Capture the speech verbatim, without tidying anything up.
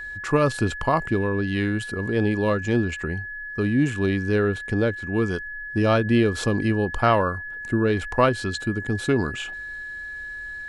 Trust is popularly used of any large industry, though usually there is connected with it the idea of some evil power to raise prices to the consumers.